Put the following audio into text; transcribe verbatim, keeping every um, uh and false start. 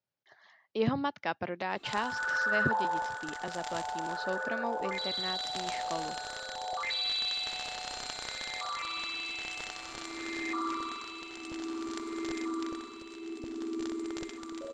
Jeho matka prodá část svého dědictví a zaplatí mu soukromou internátní školu.